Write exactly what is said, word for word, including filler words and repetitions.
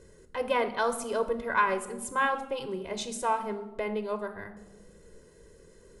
Again, Elsie opened her eyes and smiled faintly as she saw him bending over her.